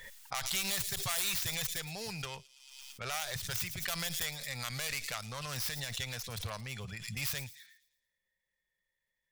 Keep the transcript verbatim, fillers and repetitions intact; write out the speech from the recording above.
aquí en este país, en este mundo, ¿verdad? Específicamente en, en América, no nos enseñan quién es nuestro amigo. Dicen,